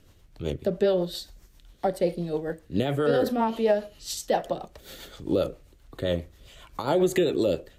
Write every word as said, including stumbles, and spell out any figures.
Maybe. The Bills are taking over. Never. Bills Mafia, step up. Look, okay. I was gonna look.